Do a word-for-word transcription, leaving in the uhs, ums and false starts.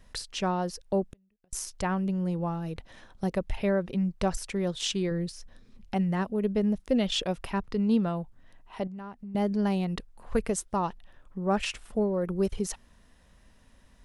jaws opened astoundingly wide, like a pair of industrial shears, and that would have been the finish of Captain Nemo, had not Ned Land, quick as thought, rushed forward with his